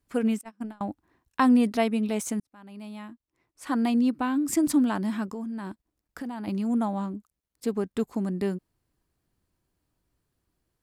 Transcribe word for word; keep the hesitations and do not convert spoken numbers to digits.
फोरनि जाहोनाव आंनि ड्राइभिं लाइसेन्स बानायनाया सान्नायनि बांसिन सम लानो हागौ होन्ना खोनानायनि उनाव आं जोबोद दुखु मोनदों।